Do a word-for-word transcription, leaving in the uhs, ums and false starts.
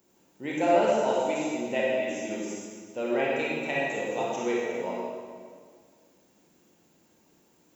Regardless of which index is used, the ranking tends to fluctuate a lot.